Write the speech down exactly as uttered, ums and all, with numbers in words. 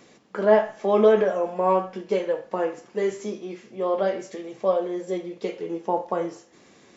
Grab follow the amount to get the points let's see if your ride is twenty four dollars then you get twenty four points